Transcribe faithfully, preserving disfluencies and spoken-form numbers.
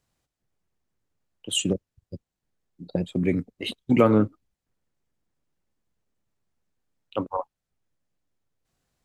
dass die Leute Zeit verbringen. Nicht zu lange, aber